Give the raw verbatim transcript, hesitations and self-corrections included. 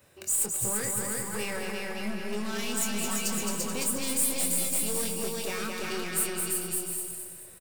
support where you realize you want to build a business and you feel like the gap is